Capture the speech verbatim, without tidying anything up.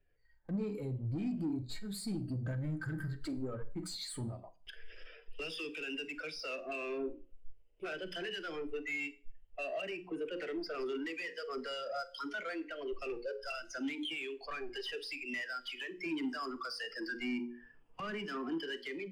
아니 디기 칩시기 다네 그렇게 뛰어 픽스 소나라 라소 그런데 디카사 어 나도 탈레다 만거디 아리 고자타 धर्मशाला लेबे जगंद थांता रंग तंग जो खालो जमने की यो कोरंग द 칩시기 내장 지른 तीन इंदा लो कसे तंदि आरी दां अंत द जेमिन